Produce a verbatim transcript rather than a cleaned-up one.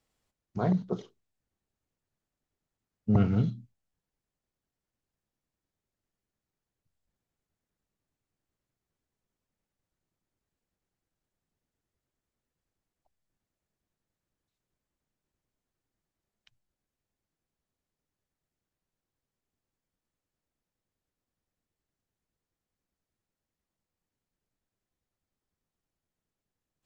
Bueno, pues, ujú.